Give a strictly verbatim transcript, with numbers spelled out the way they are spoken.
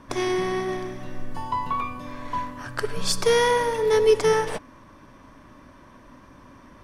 あくびして涙